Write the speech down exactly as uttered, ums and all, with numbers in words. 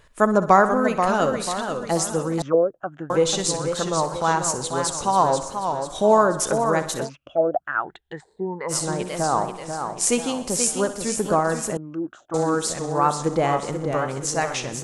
From the Barbary Coast, as the resort of the vicious and criminal classes was called, hordes of wretches poured out as soon as night fell, seeking to slip through the guards and loot stores and rob the dead in the burning section.